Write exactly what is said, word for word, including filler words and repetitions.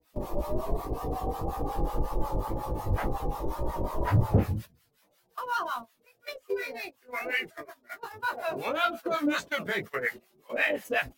Welcome, Mister Pickwick. Where's that?